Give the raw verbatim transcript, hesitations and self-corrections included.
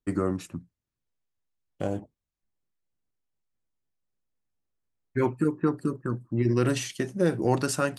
görmüştüm. Evet. Yok yok yok yok yok. Yılların şirketi de orada sanki